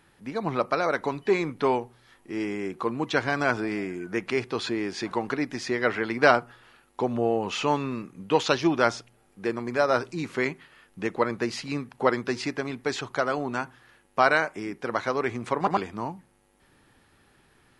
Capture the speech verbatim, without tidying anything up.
digamos la palabra, contento, eh, con muchas ganas de, de que esto se, se concrete y se haga realidad, como son dos ayudas denominadas I F E de cuarenta y siete mil pesos cada una para eh, trabajadores informales, ¿no?